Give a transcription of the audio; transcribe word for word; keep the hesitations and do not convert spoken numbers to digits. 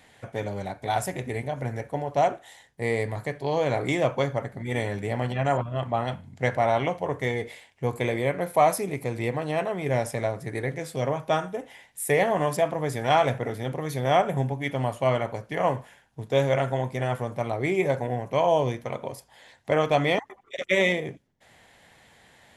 de lo de la clase que tienen que aprender como tal, eh, más que todo de la vida, pues, para que miren, el día de mañana van a, van a prepararlos porque lo que le viene no es fácil y que el día de mañana, mira, se, la, se tienen que sudar bastante, sean o no sean profesionales, pero si son profesionales es un poquito más suave la cuestión. Ustedes verán cómo quieren afrontar la vida, cómo todo y toda la cosa. Pero también... eh,